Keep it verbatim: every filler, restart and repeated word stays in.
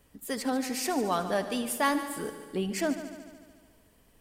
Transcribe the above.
自称是圣王的第三子灵圣。